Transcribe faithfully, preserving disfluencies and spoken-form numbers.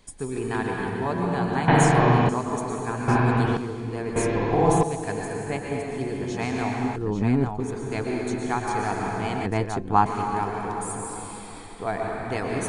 Ste naredne godine, ali najmasovniji protest organizovan je hiljadu devetsto osme. kada se petnaest hiljada žena okupilo u Njujorku zahtevajući kraće radno vreme, veće plate i pravo glasa. To je deo